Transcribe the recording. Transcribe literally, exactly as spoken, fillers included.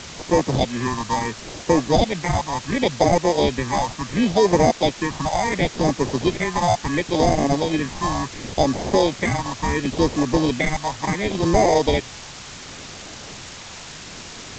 Good to have you here today. So grab a Bible. If you need a Bible or a device, if you hold it up like this, and all of that something, so just hold it up and look around, and I want you to see um, full camera page and just in the Bible. I need you to know that